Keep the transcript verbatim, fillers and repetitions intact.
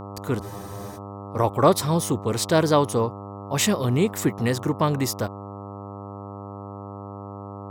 करता. रोखडोच हांव सुपरस्टार जावचों अशें अनेक फिटनेस ग्रुपांक दिसता.